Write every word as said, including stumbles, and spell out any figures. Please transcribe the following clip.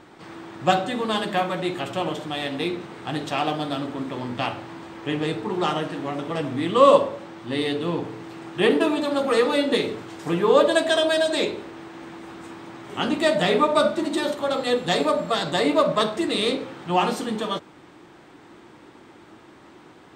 భక్తి గుణాన్ని కాబట్టి కష్టాలు వస్తున్నాయండి అని చాలామంది అనుకుంటూ ఉంటారు. ఎప్పుడు కూడా ఆరాధించడం కూడా వీలు లేదు. రెండు విధంగా కూడా ఏమైంది? ప్రయోజనకరమైనది. అందుకే దైవ భక్తిని చేసుకోవడం నేను దైవ దైవ భక్తిని నువ్వు అనుసరించవచ్చు.